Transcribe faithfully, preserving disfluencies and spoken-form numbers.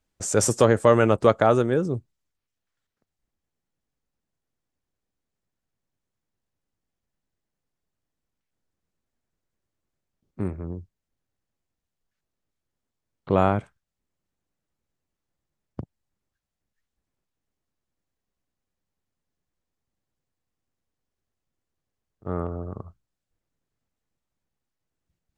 Se essa tua reforma é na tua casa mesmo? Uhum, claro. Ah,